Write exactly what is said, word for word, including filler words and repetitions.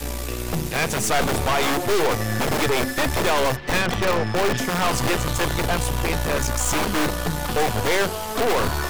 That's at Cyber's Bayou Ford. You can get a fifty dollar Ham Shell Oyster House gift certificate at Fantastic Seafood over there, or